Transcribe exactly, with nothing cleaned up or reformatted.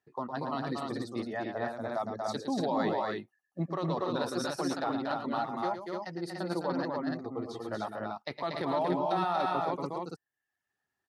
con anche dispositivi, eh, telefono, tablet. Se tu vuoi un prodotto della stessa qualità di un altro marchio, e devi spendere ugualmente quello che ci là. E qualche volta, qualche volta